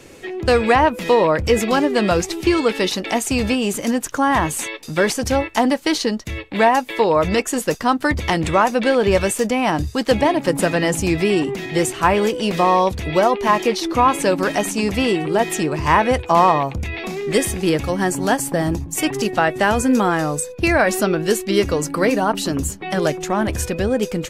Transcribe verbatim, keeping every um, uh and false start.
The RAV four is one of the most fuel-efficient S U Vs in its class. Versatile and efficient, RAV four mixes the comfort and drivability of a sedan with the benefits of an S U V. This highly evolved, well-packaged crossover S U V lets you have it all. This vehicle has less than sixty-five thousand miles. Here are some of this vehicle's great options: electronic stability control,